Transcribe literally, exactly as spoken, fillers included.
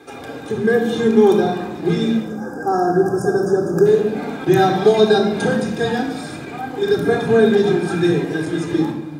To make you know that we are represented here today, there are more than twenty Kenyans in the Petroleum region today as we speak.